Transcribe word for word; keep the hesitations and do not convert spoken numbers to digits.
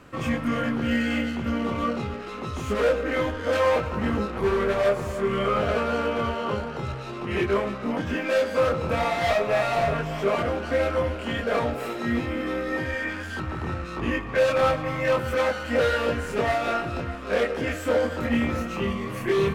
De dormindo sobre o próprio coração e não pude levantá-la. Choro pelo que não fiz e pela minha fraqueza, é que sou triste e infeliz.